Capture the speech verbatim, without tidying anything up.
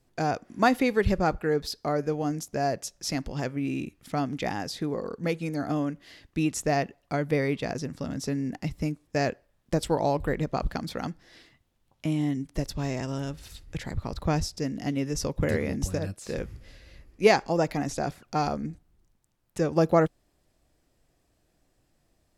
uh, my favorite hip hop groups are the ones that sample heavy from jazz, who are making their own beats that are very jazz influenced. And I think that that's where all great hip hop comes from. And that's why I love A Tribe Called Quest and any of the Soulquarians that, the, yeah, all that kind of stuff. Um, the like water.